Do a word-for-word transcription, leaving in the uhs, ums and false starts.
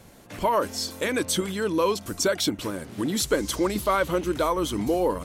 parts, and a two-year Lowe's protection plan when you spend twenty-five hundred dollars or more on